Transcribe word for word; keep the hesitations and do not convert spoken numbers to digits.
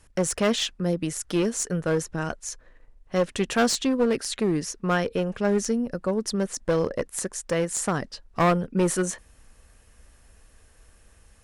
as cash may be scarce in those parts. Have to trust you will excuse my enclosing a goldsmith's bill at six days' sight on Messrs